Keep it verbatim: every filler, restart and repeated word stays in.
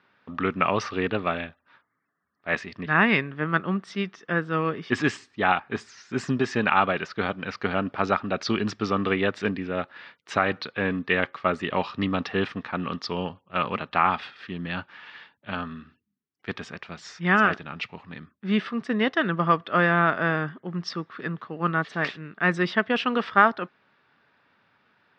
blöden Ausrede, weil, weiß ich nicht. Nein, wenn man umzieht, also ich. Es ist, ja, es ist ein bisschen Arbeit. Es gehört, es gehören ein paar Sachen dazu, insbesondere jetzt in dieser Zeit, in der quasi auch niemand helfen kann und so, äh, oder darf vielmehr, ähm, wird es etwas Ja, Zeit in Anspruch nehmen. wie funktioniert denn überhaupt euer äh, Umzug in Corona-Zeiten? Also ich habe ja schon gefragt, ob